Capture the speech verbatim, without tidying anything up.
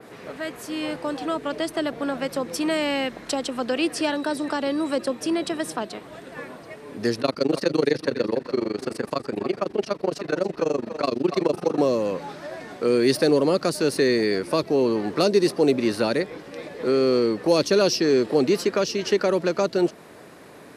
Veți continua protestele până veți obține ceea ce vă doriți, iar în cazul în care nu veți obține, ce veți face? Deci dacă nu se dorește deloc să se facă nimic, atunci considerăm că, ca ultimă formă, este normal ca să se facă un plan de disponibilizare cu aceleași condiții ca și cei care au plecat în